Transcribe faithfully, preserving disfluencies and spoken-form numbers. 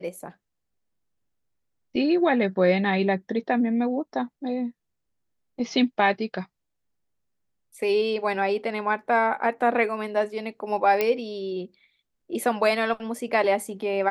esa. Sí, igual es buena. Y la actriz también me gusta. eh, es simpática. Sí, bueno, ahí tenemos harta, hartas recomendaciones como para ver y, y son buenos los musicales, así que